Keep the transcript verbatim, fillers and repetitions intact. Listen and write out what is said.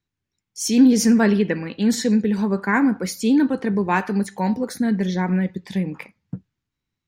Сім'ї з інвалідами, іншими пільговиками постійно потребуватимуть комплексної державної підтримки.